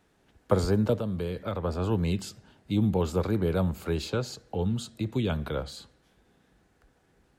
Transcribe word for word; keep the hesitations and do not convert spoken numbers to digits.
Presenta també herbassars humits i un bosc de ribera amb freixes, oms i pollancres.